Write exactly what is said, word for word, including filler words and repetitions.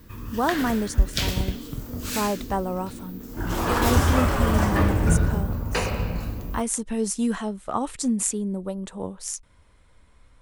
"Well, my little fellow," cried Bellerophon, kindly pulling one of his curls, "I suppose you have often seen the winged horse?"